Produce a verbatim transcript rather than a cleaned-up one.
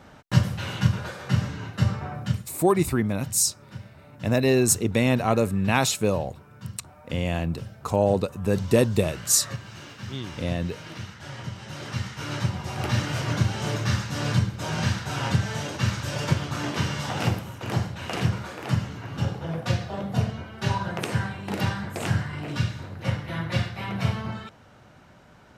forty-three minutes, and that is a band out of Nashville and called the Dead Deads. Mm. And